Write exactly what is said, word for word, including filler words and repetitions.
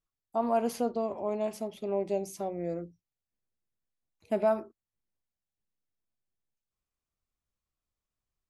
Ama ara sıra da oynarsam sorun olacağını sanmıyorum. Ya ben